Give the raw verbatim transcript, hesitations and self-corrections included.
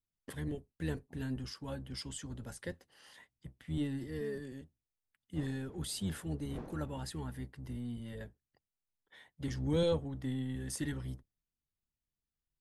vraiment plein, plein de choix de chaussures de basket. Et puis euh, euh, aussi, ils font des collaborations avec des, euh, des joueurs ou des célébrités